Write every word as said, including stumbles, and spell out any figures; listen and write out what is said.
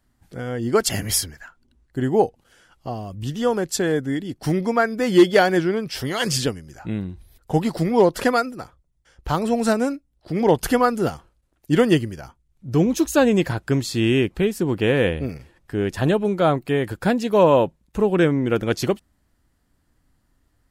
어, 이거 재밌습니다. 그리고 어, 미디어 매체들이 궁금한데 얘기 안 해주는 중요한 지점입니다. 음. 거기 국물 어떻게 만드나? 방송사는 국물 어떻게 만드나? 이런 얘기입니다. 농축산인이 가끔씩 페이스북에 음. 그 자녀분과 함께 극한 직업 프로그램이라든가 직업